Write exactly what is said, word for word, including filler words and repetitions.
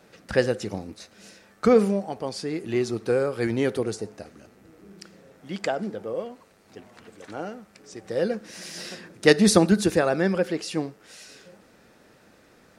très attirante. Que vont en penser les auteurs réunis autour de cette table ? L'I C A M, d'abord, qu'elle lève la main, c'est elle, qui a dû sans doute se faire la même réflexion.